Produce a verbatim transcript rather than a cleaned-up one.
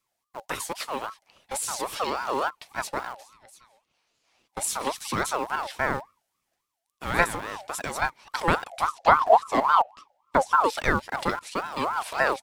Das ist schon, das ist so viel Arbeit, was war's? Das ist so richtig, was er war, ich war. Was ist das? Ich meine, das war nicht so laut. Das war nicht irgendwie, ja, vielleicht.